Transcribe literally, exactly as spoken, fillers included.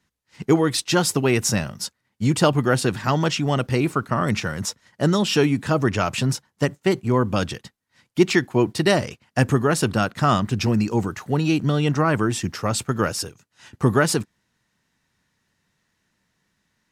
It works just the way it sounds. You tell Progressive how much you want to pay for car insurance, and they'll show you coverage options that fit your budget. Get your quote today at Progressive dot com to join the over twenty-eight million drivers who trust Progressive. Progressive.